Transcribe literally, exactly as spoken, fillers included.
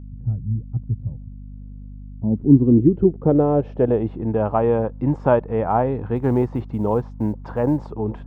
K I abgetaucht. Auf unserem YouTube-Kanal stelle ich in der Reihe Inside A I regelmäßig die neuesten Trends und